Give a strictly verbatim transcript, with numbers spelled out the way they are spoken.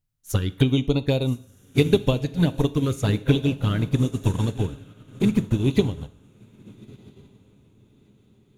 Cycle വിൽപ്പനക്കാരൻ എന്റെ ബജറ്റിനപ്പുറത്തുള്ള സൈക്കിളുകൾ കാണിക്കുന്നത് തുടർന്നപ്പോൾ എനിക്ക് ദേഷ്യം വന്നു.